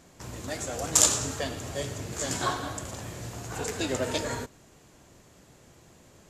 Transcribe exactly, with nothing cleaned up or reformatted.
Next, I want you to defend, okay? Defend. Just take your racket.